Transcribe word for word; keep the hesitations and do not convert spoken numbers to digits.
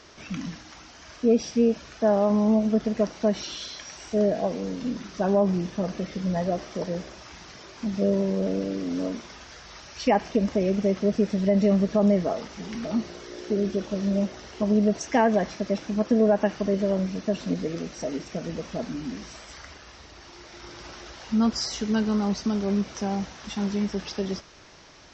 Jeśli to mógłby tylko ktoś z załogi Portu Siódmego, który był no, świadkiem tej egzekucji, czy wręcz ją wykonywał. No. Ci ludzie pewnie mogliby wskazać, chociaż po tylu latach podejrzewam, że też nie byliby w stanie wskazać dokładnie miejsc. Noc z siódmego na ósmego lipca tysiąc dziewięćset czterdziestego